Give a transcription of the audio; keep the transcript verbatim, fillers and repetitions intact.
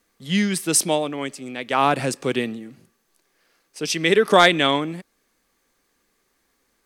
use the small anointing that God has put in you. So she made her cry known.